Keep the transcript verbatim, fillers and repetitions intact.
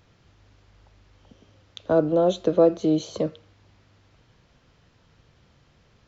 однажды в одессе